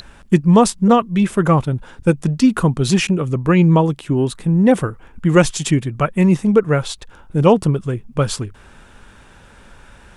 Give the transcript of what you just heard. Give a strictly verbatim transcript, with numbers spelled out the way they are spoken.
It must not be forgotten that the decomposition of the brain molecules can never be restituted by anything but rest, and ultimately by sleep.